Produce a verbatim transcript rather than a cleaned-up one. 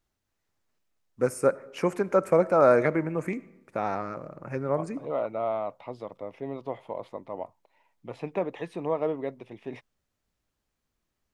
بس شفت انت اتفرجت على غبي منه فيه بتاع هاني آه، رمزي؟ ايوه، ده تهزر، ده الفيلم ده تحفه اصلا طبعا. بس انت بتحس ان هو غبي بجد في الفيلم.